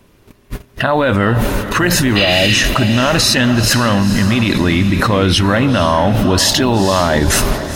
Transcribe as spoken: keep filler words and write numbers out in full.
However, Prithviraj could not ascend the throne immediately because Rainal was still alive.